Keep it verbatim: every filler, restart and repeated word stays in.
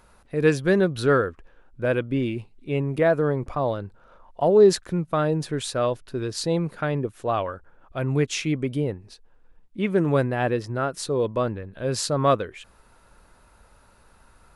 It has been observed that a bee, in gathering pollen, always confines herself to the same kind of flower on which she begins, even when that is not so abundant as some others.